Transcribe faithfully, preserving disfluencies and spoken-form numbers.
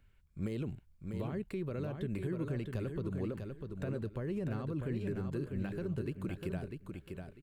மேலும் வாழ்க்கை வரலாற்று நிகழ்வுகளை கலப்பது மூலம் தனது பழைய நாவல்களிலிருந்து நகர்ந்ததை குறிக்கிறார்.